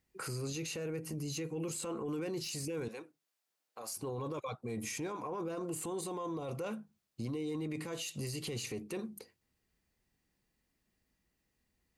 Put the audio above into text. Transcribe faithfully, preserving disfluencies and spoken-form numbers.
Kızılcık Şerbeti diyecek olursan onu ben hiç izlemedim. Aslında ona da bakmayı düşünüyorum ama ben bu son zamanlarda yine yeni birkaç dizi keşfettim.